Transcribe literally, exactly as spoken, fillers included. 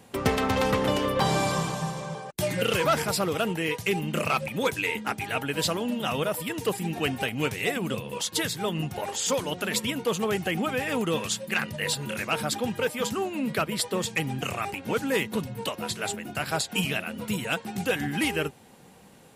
Rebajas a lo grande en Rapimueble. Apilable de salón ahora ciento cincuenta y nueve euros. Cheslon por solo trescientos noventa y nueve euros. Grandes rebajas con precios nunca vistos en Rapimueble, con todas las ventajas y garantía del líder.